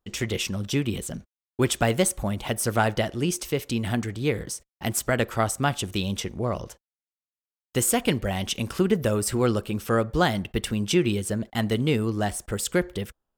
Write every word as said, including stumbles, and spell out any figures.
to traditional Judaism, which by this point had survived at least fifteen hundred years and spread across much of the ancient world. The second branch included those who were looking for a blend between Judaism and the new, less prescriptive